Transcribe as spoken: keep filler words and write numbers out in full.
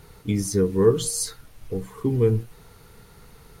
is the worth of human